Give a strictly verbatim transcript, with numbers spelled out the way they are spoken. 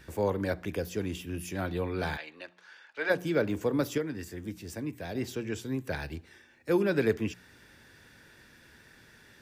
forme e applicazioni istituzionali online relativa all'informazione dei servizi sanitari e sociosanitari è una delle principali